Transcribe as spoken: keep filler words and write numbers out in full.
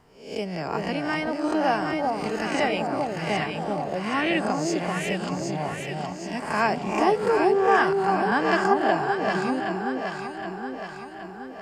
ってんだよ、当たり前のことだ、やるだけじゃいいのって思われるかもしれませんけども、なんか意外とみんななんだかんだ言う